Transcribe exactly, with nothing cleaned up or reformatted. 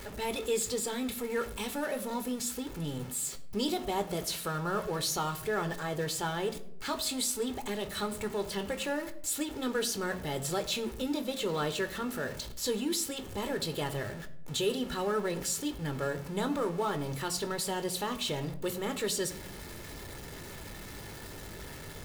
A bed is designed for your ever-evolving sleep needs. Need a bed that's firmer or softer on either side? Helps you sleep at a comfortable temperature? Sleep Number smart beds let you individualize your comfort, so you sleep better together. J D Power ranks Sleep Number number one in customer satisfaction with mattresses